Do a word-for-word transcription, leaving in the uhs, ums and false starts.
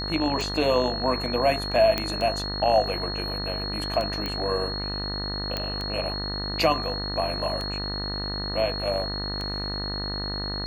people were still working the rice paddies, and that's all they were doing. I mean, these countries were, uh, you know, jungle by and large, right? Uh,